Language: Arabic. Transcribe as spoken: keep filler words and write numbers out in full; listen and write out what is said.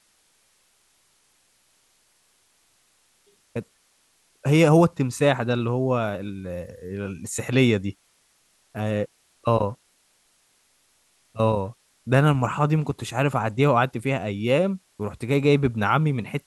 هي هو التمساح ده اللي هو ال- السحلية دي. اه. اه. آه. ده انا المرحلة دي ما كنتش عارف اعديها، وقعدت فيها ايام، ورحت جاي جايب ابن عمي من حتة